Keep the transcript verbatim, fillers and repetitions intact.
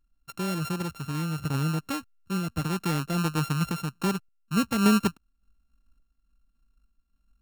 todas las obras que se vienen desarrollando acá, en la parroquia del Tambo, pues en este sector netamente